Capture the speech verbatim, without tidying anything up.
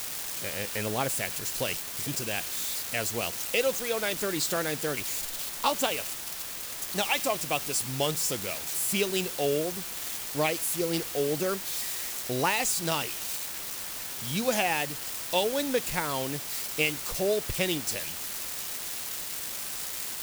And a lot of factors play into that as well. eight oh three oh nine thirty, star nine thirty. I'll tell you. Now, I talked about this months ago. Feeling old, right? Feeling older. Last night, you had Owen McCown and Cole Pennington